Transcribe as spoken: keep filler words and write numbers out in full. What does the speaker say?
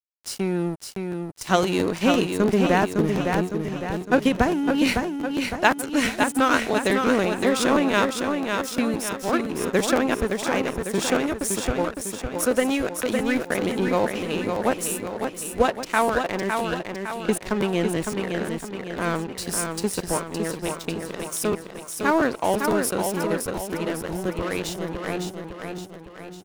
to to tell you, hey, something bad, something bad, something bad. Okay, bye. Okay, bye. Okay, bye. That's that's not what they're doing. They're showing up, showing up to support you. They're showing up as guidance. They're showing up as support. So then you so you reframe it and you go, okay, what's what's what tower energy is coming in this year um, to to support me or make changes. So tower is also associated with freedom and liberation and